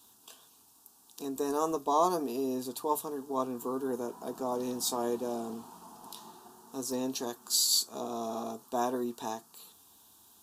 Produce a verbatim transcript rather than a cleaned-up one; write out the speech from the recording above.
And then on the bottom is a twelve hundred watt inverter that I got inside um, a Xantrex uh, battery pack.